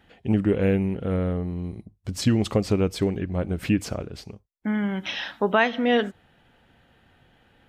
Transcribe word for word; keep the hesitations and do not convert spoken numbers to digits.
individuellen ähm, Beziehungskonstellationen eben halt eine Vielzahl ist. Ne? Mhm. Wobei ich mir